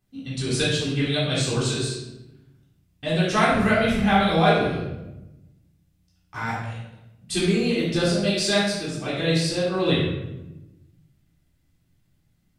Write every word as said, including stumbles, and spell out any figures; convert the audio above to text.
into essentially giving up my sources, and they're trying to prevent me from having a livelihood. I, to me, it doesn't make sense because, like I said earlier,